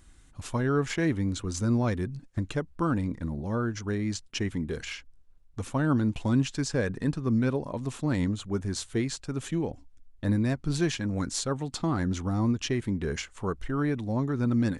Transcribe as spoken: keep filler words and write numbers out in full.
A fire of shavings was then lighted and kept burning in a large raised chafing dish. The fireman plunged his head into the middle of the flames with his face to the fuel, and in that position went several times round the chafing dish for a period longer than a minute.